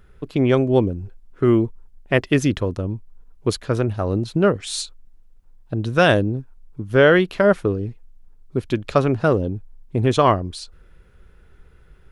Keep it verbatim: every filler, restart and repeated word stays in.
looking young woman who, Aunt Izzie told them, was Cousin Helen's nurse, and then, very carefully, lifted Cousin Helen in his arms.